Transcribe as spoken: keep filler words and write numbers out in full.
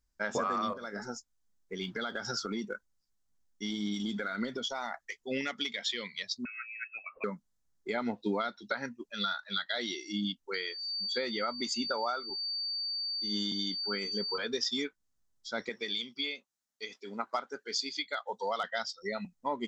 O sea, wow. te limpia la casa, te limpia la casa solita. Y literalmente, o sea, es con una aplicación, y es una aplicación. Digamos, tú vas, tú estás en, tu, en, la, en la calle y pues, no sé, llevas visita o algo, y pues le puedes decir, o sea, que te limpie este, una parte específica o toda la casa, digamos, no, que